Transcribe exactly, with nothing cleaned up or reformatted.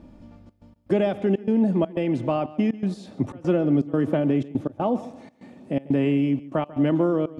Good afternoon. My name is Bob Hughes. I'm president of the Missouri Foundation for Health and a proud member of